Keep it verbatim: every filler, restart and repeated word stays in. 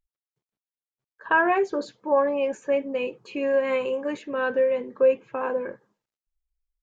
Cairns was born in Sydney to an English mother and Greek father.